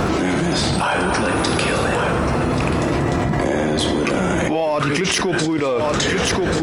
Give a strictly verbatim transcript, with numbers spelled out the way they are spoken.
Boah, die Klitschko-Brüder.